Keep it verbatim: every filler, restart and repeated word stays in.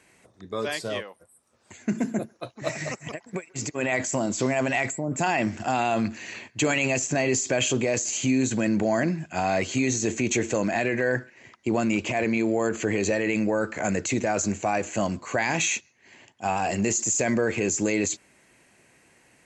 You both Thank sell. you. Everybody's doing excellent. So we're going to have an excellent time. Um, joining us tonight is special guest Hughes Winborn. Uh, Hughes is a feature film editor. He won the Academy Award for his editing work on the two thousand five film Crash. Uh, and this December, his latest